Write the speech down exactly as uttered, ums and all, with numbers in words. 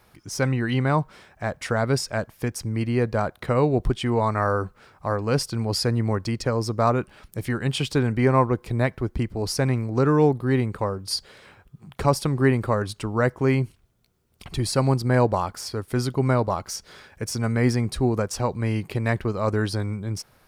send me your email at travis at fitzmedia dot co. We'll put you on our, our list and we'll send you more details about it. If you're interested in being able to connect with people, sending literal greeting cards, custom greeting cards directly to someone's mailbox, their physical mailbox, it's an amazing tool that's helped me connect with others and, and